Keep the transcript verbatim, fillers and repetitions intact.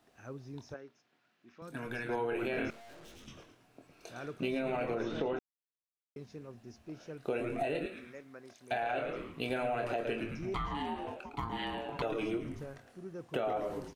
house insights. Before and we're going to go over here. You're going to want to go to source. Of the special go to edit, add. You're going to want to type in w dot